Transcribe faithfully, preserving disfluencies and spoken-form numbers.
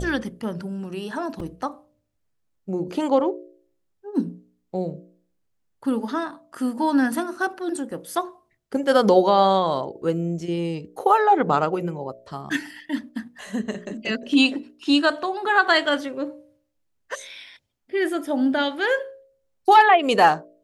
파충류를 대표하는 동물이 하나 더 있다? 뭐, 캥거루? 응. 어. 그리고 하, 그거는 생각해 본 적이 없어? 근데 난 너가 왠지 코알라를 말하고 있는 것 같아. 내가 귀, 귀가 동그랗다 해가지고. 그래서 정답은? 코알라입니다.